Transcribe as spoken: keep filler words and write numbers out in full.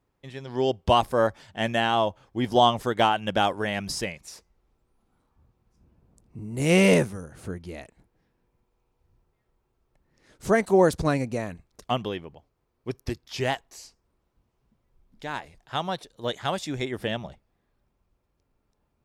changing the rule buffer, and now we've long forgotten about Rams Saints. Never forget. Frank Gore is playing again. Unbelievable. With the Jets. Guy, how much like how much do you hate your family?